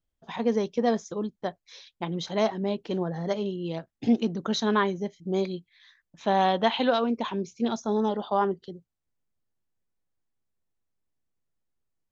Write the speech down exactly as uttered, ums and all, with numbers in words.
في حاجة زي كده، بس قلت يعني مش هلاقي اماكن ولا هلاقي الديكوريشن اللي انا عايزاه في دماغي. فده حلو قوي، انت حمستيني اصلا ان انا اروح واعمل كده.